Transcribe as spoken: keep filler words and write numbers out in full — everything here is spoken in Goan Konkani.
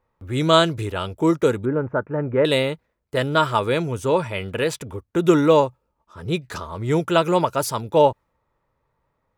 विमान भिरांकूळ टर्ब्युलंसांतल्यान गेलें तेन्ना हांवें म्हजो हॅंड रॅस्ट घट्ट धरलो आनी घाम येवंक लागलो म्हाका सामको.